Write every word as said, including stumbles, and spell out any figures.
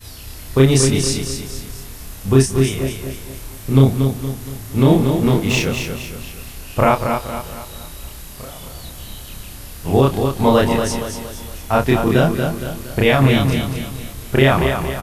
Понеслись. Быстрее. Ну, ну, ну, ну, ну, еще. Право. Вот, вот, молодец. А ты куда? Прямо иди. Прямо.